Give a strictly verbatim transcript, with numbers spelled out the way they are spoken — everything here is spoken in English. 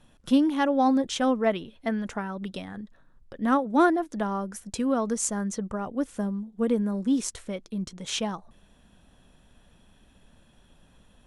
King had a walnut shell ready, and the trial began. But not one of the dogs the two eldest sons had brought with them would in the least fit into the shell.